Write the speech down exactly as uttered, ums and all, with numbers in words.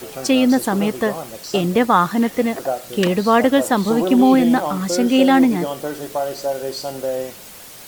ചെയ്യുന്ന സമയത്ത് എൻ്റെ വാഹനത്തിന് കേടുപാടുകൾ സംഭവിക്കുമോ എന്ന ആശങ്കയിലാണ് ഞാൻ.